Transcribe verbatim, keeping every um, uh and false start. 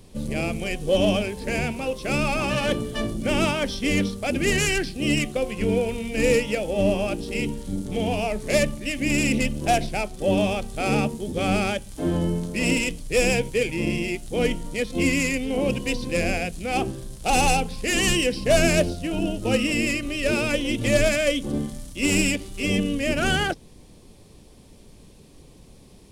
Нельзя мы дольше молчать, наших сподвижников юные очи, может ли вид эшафота пугать? В битве великой не сгинут бесследно, павшие честью во имя идей, их имена